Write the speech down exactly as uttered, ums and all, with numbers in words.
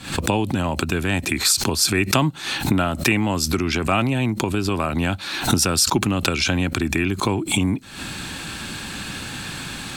Popoldne ob devetih s posvetom na temo združevanja in povezovanja za skupno trženje pridelkov in